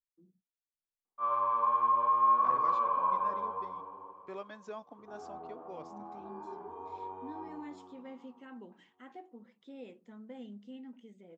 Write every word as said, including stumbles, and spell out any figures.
Ah, eu acho que combinaria bem. Pelo menos é uma combinação que eu gosto. Entendi. Não, eu acho que vai ficar bom. Até porque, também, quem não quiser